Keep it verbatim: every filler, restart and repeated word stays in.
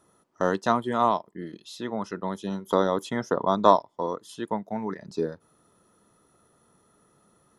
而将军澳与西贡市中心则由清水湾道和西贡公路连接。